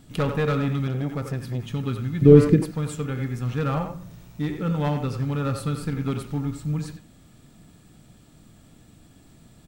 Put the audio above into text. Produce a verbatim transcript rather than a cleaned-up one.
que altera a Lei número mil quatrocentos e vinte e um, dois mil e dois, que dispõe sobre a revisão geral e anual das remunerações dos servidores públicos municipais.